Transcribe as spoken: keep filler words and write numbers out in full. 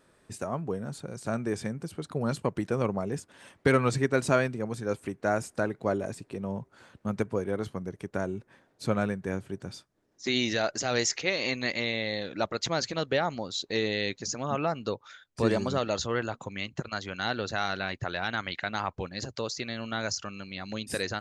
Estaban buenas, estaban decentes, pues como unas papitas normales, pero no sé qué tal saben, digamos, si las fritas tal cual, así que no, no te podría responder qué tal son las lentejas fritas. Sí, ya sabes que en eh, la próxima vez que nos veamos, eh, que estemos hablando, Sí, sí, podríamos sí. hablar sobre la comida internacional, o sea, la italiana, americana, japonesa, todos tienen una gastronomía muy interesante.